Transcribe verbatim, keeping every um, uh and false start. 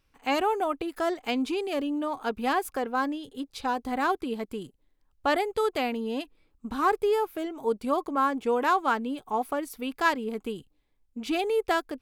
aeronautical એન્જિનિયરિંગનો અભ્યાસ કરવાની ઈચ્છા ધરાવતી હતી, પરંતુ તેણીએ ભારતીય ફિલ્મ ઉદ્યોગમાં જોડાવવાની ઓફર સ્વીકારી હતી, જેની તક